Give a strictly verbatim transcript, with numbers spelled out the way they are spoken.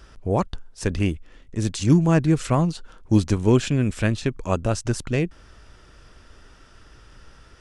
"What?" said he. "Is it you, my dear Franz, whose devotion and friendship are thus displayed?"